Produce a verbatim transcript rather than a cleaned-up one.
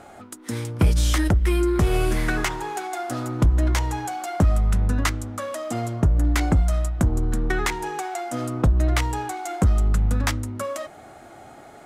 It should be me.